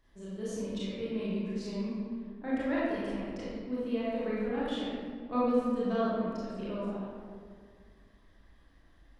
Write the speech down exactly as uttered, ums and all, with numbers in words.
of this nature, it may be presumed, are directly connected with the act of reproduction, or with the development of the ova.